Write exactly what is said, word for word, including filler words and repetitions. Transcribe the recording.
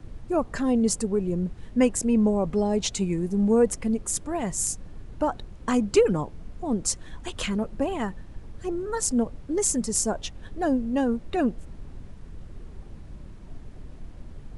Your kindness to William makes me more obliged to you than words can express. But I do not want, I cannot bear. I must not listen to such. No, no, don't